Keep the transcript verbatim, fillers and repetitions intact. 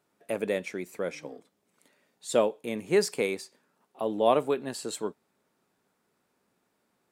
evidentiary threshold. So in his case, a lot of witnesses were